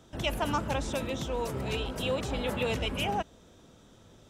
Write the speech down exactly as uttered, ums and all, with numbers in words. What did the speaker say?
Я сама хорошо вяжу и очень люблю это дело.